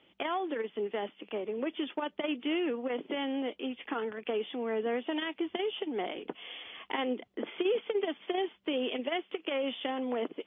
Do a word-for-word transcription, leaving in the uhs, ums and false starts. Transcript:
elders investigating, which is what they do within each congregation where there's an accusation made. And cease and desist the investigation with